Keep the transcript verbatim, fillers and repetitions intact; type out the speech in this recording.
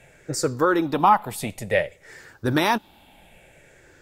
subverting democracy today. The man